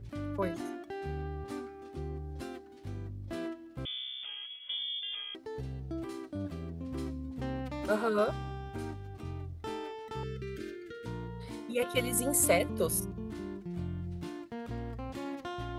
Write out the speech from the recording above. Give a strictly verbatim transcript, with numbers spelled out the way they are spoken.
Pois. Aham. E aqueles insetos